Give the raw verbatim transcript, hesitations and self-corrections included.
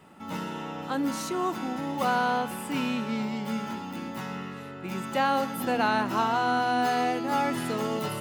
unsure who I'll see. These doubts that I hide are so